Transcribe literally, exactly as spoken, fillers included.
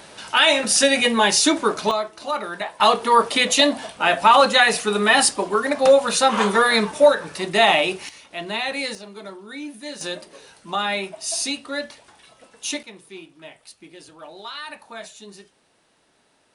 I am sitting in my super cluttered outdoor kitchen. I apologize for the mess, but we're going to go over something very important today, and that is I'm going to revisit my secret chicken feed mix, because there were a lot of questions that